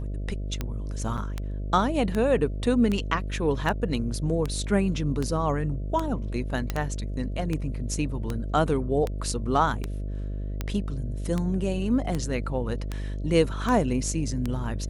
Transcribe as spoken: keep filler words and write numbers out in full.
with the picture world as I. I had heard of too many actual happenings more strange and bizarre and wildly fantastic than anything conceivable in other walks of life. People in the film game, as they call it, live highly seasoned lives,